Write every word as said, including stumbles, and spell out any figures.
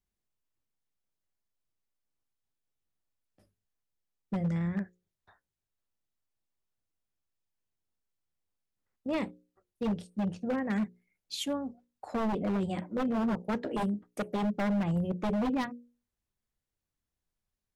เดี๋ยวนะเนี่ยอย่างอย่างคิดว่านะช่วงโควิดอะไรเงี้ยไม่รู้หรอกว่าตัวเองจะเป็นตอนไหนหรือเป็นหรือยัง